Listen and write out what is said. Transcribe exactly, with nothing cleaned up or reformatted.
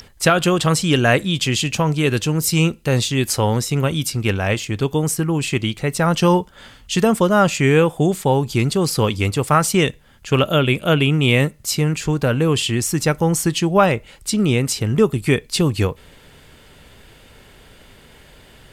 加州长期以来一直是创业的中心，但是从新冠疫情以来，许多公司陆续离开加州。史丹佛大学胡佛研究所研究发现，除了二零二零年迁出的六十四家公司之外，今年前六个月就有